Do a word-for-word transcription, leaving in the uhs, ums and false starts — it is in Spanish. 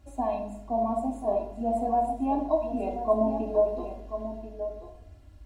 Sainz como asesor y a Sebastián Ogier como piloto.